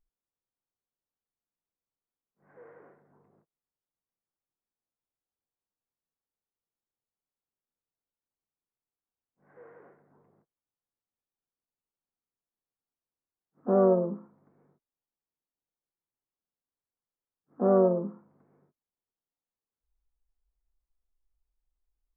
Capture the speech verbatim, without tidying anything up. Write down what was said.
Oh. Oh.